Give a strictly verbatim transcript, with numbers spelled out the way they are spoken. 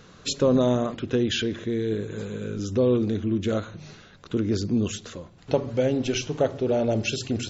To na tutejszych zdolnych ludziach, których jest mnóstwo. To będzie sztuka, która nam wszystkim